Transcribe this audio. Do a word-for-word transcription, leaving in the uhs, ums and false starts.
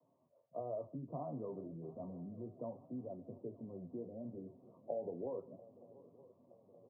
uh, a few times over the years. I mean, you just don't see them consistently give Andrew all the work.